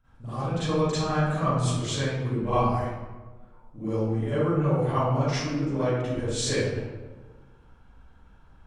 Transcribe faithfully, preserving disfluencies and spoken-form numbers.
Not until a time comes for saying goodbye will we ever know how much we would like to have said.